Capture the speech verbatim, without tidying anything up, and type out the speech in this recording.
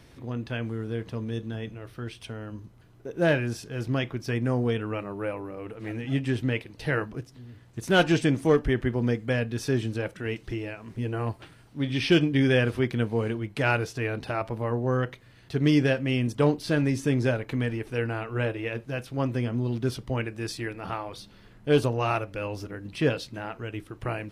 One time we were there till midnight in our first term. That is, as Mike would say, no way to run a railroad. I mean, you're just making terrible. It's, it's not just in Fort Pierre people make bad decisions after eight p.m., you know. We just shouldn't do that if we can avoid it. We got to stay on top of our work. To me, that means don't send these things out of committee if they're not ready. That's one thing I'm a little disappointed this year in the House. There's a lot of bills that are just not ready for prime